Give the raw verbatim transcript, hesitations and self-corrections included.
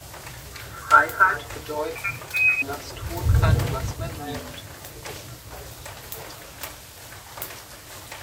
Freiheit bedeutet, das tun kann, was man liebt.